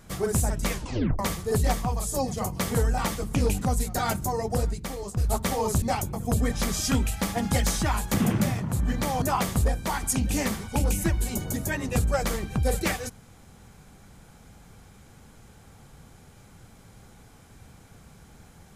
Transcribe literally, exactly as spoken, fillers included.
with this idea the death of a soldier. We're allowed to feel cause he died for a worthy cause, a cause not for which you shoot and get shot. Men, we mourn not their fighting kin who was simply defending their brethren. The dead is